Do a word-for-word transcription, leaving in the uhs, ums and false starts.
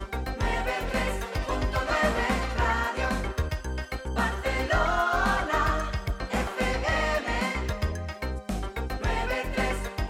Barcelona F M noventa y tres